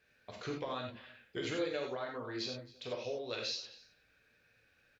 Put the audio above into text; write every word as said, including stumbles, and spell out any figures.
of coupon. There's really no rhyme or reason to the whole list.